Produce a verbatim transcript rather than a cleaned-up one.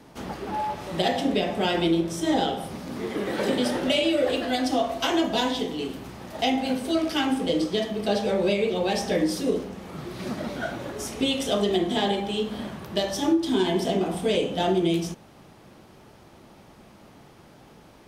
That should be a crime in itself. To display your ignorance so unabashedly and with full confidence just because you are wearing a Western suit speaks of the mentality that sometimes, I'm afraid, dominates